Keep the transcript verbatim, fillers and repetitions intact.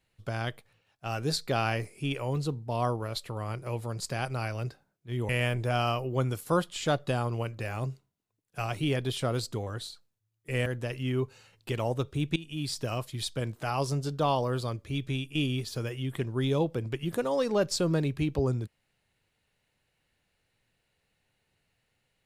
back. Uh, this guy, he owns a bar restaurant over in Staten Island, New York. And uh, when the first shutdown went down, uh, he had to shut his doors. And that you get all the P P E stuff. You spend thousands of dollars on P P E so that you can reopen, but you can only let so many people in the